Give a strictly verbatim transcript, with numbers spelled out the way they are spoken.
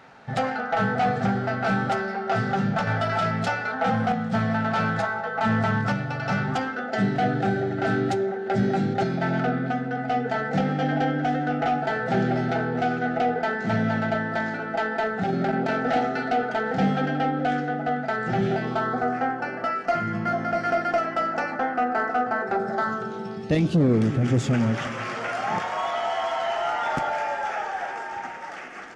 Thank you. Thank you so much.